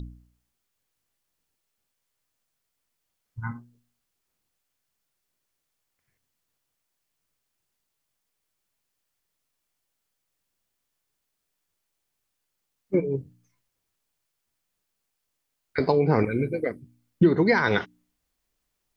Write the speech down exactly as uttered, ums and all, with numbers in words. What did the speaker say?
อืมแต่ตรงแถวนั้นก็แบบอยู่ทุกอย่างอ่ะ